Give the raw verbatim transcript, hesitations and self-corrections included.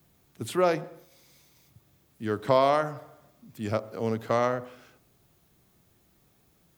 That's right. Your car, if you own a car,